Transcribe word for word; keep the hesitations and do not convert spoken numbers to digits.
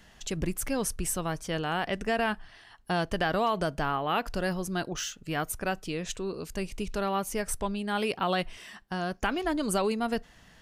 Ešte britského spisovateľa Edgara, teda Roalda Dahla, ktorého sme už viackrát tiež tu v tých, týchto reláciách spomínali, ale tam je na ňom zaujímavé